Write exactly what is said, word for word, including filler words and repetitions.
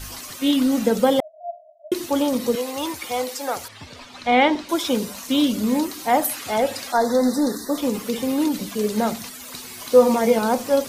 P U double S, pulling. Pulling means khenchna. And pushing, P U S H I N G, pushing. Pushing means धकेलना. तो हमारे हाथ